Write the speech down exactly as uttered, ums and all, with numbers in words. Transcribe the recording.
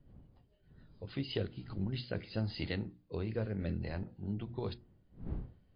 Ofizialki komunistak izan ziren hogeigarren mendean munduko estatu